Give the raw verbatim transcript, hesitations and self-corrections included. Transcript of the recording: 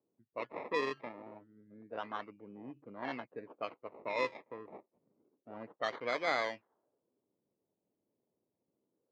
Pode ser, um, um gramado bonito, né? Naquele espaço fósforo. É um espaço legal.